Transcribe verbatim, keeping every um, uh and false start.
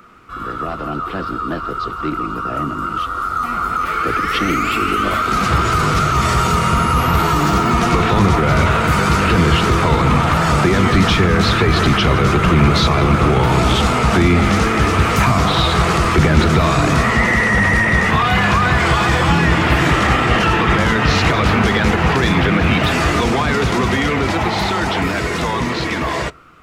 They're rather unpleasant methods of dealing with our enemies. They can change who you know. The phonograph finished the poem. The empty chairs faced each other between the silent walls. The house began to die. The bared skeleton began to cringe in the heat. The wires revealed as if a surgeon had torn the skin off.